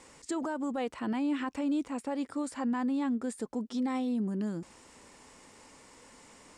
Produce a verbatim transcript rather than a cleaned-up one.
जौगाबोबाय थानाय हाथाइनि थासारिखौ साननानै आं गोसोखौ गिनाय मोनो।